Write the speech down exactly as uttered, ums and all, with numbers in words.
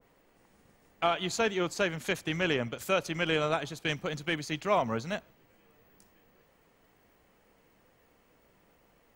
Uh, you say that you're saving fifty million, but thirty million of that is just being put into B B C Drama, isn't it?